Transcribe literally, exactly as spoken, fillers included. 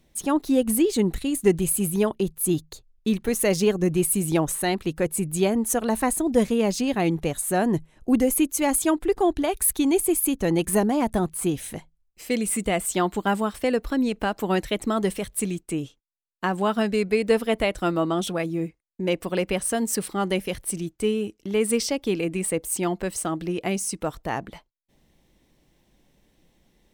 qui exige une prise de décision éthique. Il peut s'agir de décisions simples et quotidiennes sur la façon de réagir à une personne ou de situations plus complexes qui nécessitent un examen attentif. Félicitations pour avoir fait le premier pas pour un traitement de fertilité. Avoir un bébé devrait être un moment joyeux, mais pour les personnes souffrant d'infertilité, les échecs et les déceptions peuvent sembler insupportables.